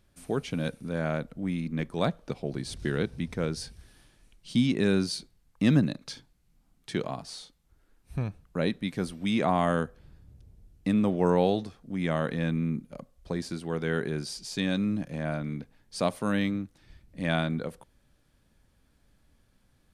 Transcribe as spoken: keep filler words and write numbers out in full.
fortunate that we neglect the Holy Spirit because he is immanent to us, hmm. right? Because we are in the world, we are in places where there is sin and suffering, and of